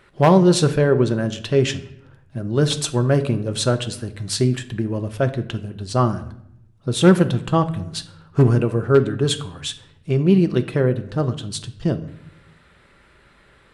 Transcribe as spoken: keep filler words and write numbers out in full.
While this affair was in agitation, and lists were making of such as they conceived to be well effective to their design, the servant of Tomkins, who had overheard their discourse, immediately carried intelligence to Pym.